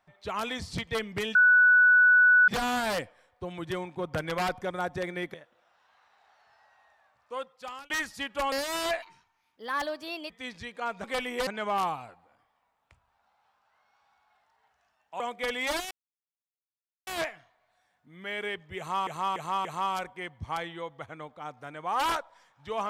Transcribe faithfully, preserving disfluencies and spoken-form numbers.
चालीस सीटें मिल जाए तो मुझे उनको धन्यवाद करना चाहिए। नहीं तो चालीस सीटों से लालू जी नीतीश जी का के लिए धन्यवाद और के लिए मेरे बिहार बिहार बिहार के भाइयों बहनों का धन्यवाद जो हम